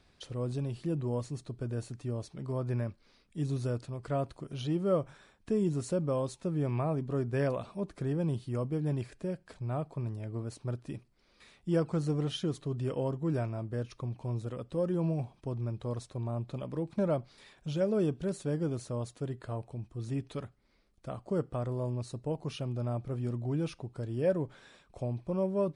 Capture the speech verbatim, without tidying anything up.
rođen je hiljadu osamsto pedeset osme. godine. Izuzetno kratko je živeo, te je iza sebe ostavio mali broj dela, otkrivenih i objavljenih tek nakon njegove smrti. Iako je završio studije orgulja na Bečkom konzervatorijumu pod mentorstvom Antona Brucknera, želeo je pre svega da se ostvari kao kompozitor. Tako je paralelno sa pokušajem da napravi orguljašku karijeru komponovao